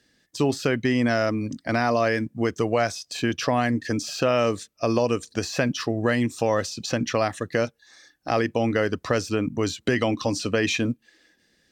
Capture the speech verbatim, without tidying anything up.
It's also been um, an ally in, with the West to try and conserve a lot of the central rainforests of Central Africa. Ali Bongo, the president, was big on conservation.